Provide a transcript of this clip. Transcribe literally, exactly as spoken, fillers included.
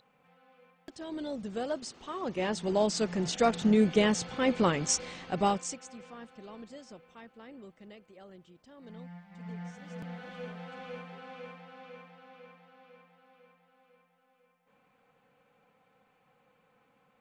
The terminal develops Powergas will also construct new gas pipelines. About sixty-five kilometers of pipeline will connect the L N G terminal to the existing...